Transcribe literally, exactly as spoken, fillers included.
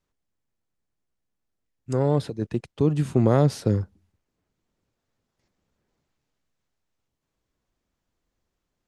Nossa, detector de fumaça.